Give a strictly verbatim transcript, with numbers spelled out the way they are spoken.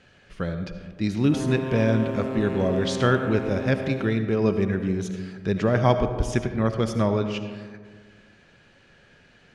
Friend, these loose-knit band of beer bloggers start with a hefty grain bill of interviews, then dry hop with Pacific Northwest knowledge